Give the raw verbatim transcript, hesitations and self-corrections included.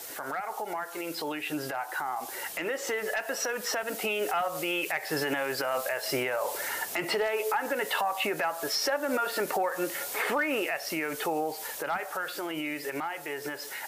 from Radical Marketing Solutions dot com, and this is episode seventeen of the X's and O's of S E O. And today I'm going to talk to you about the seven most important free S E O tools that I personally use in my business